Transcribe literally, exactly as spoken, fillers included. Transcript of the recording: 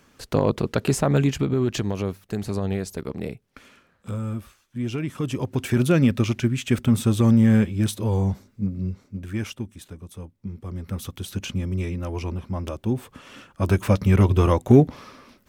To, to takie same liczby były, czy może w tym sezonie jest tego mniej? Jeżeli chodzi o potwierdzenie, to rzeczywiście w tym sezonie jest o dwie sztuki, z tego co pamiętam statystycznie, mniej nałożonych mandatów, adekwatnie rok do roku.